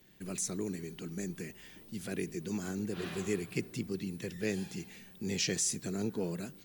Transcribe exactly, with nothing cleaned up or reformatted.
Valsalone eventualmente gli farete domande per vedere che tipo di interventi necessitano ancora.